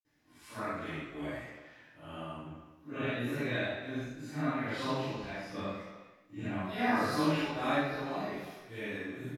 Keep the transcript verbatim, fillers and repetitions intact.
front gate way. Um, right, it's like a, it's, it's kind of like a social textbook, you know, yeah. or a social guide to life. It,